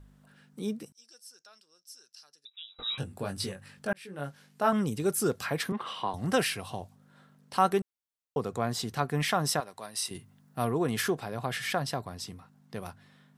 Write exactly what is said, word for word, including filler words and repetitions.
你一个字单独的字，它这个很关键。但是呢，当你这个字排成行的时候，它跟后的关系，它跟上下的关系啊，如果你竖排的话是上下关系嘛，对吧？